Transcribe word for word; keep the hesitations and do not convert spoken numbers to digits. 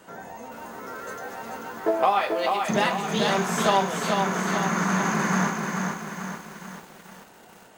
Alright, when it gets back to me, I'm soft, soft, soft.